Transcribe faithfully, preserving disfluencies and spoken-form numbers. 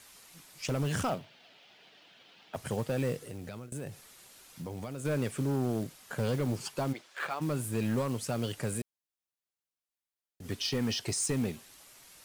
של המרחב. הבחירות האלה הן גם על זה. במובן הזה אני אפילו כרגע מופתע מכמה זה לא הנושא המרכזי. בית שמש כסמל